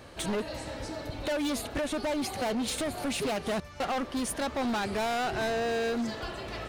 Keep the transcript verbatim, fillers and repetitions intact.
To jest, proszę Państwa, mistrzostwo świata. Orkiestra pomaga e,